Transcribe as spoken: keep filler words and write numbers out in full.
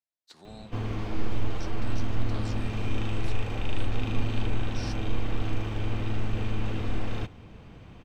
ством, может даже продолжение. Я думаю, что